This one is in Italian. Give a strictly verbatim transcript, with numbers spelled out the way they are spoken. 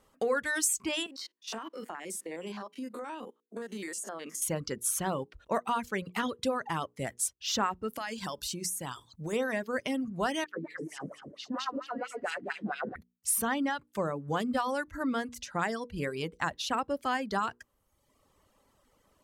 Order stage. Shopify's there to help you grow. Whether you're selling scented soap or offering outdoor outfits, Shopify helps you sell wherever and whatever you're selling. Sign up for a one dollar per month trial period at Shopify dot com.